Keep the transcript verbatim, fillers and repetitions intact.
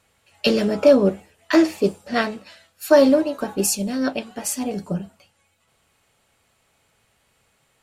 El amateur Alfred Plant fue el único aficionado en pasar el corte.